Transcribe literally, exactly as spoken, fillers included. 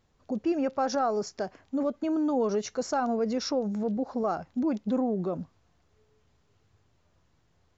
Купи мне, пожалуйста, ну вот немножечко самого дешевого бухла. Будь другом.